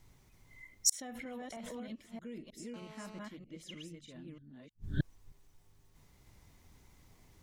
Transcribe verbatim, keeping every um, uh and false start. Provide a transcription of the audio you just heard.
Several ethnic groups inhabited this region.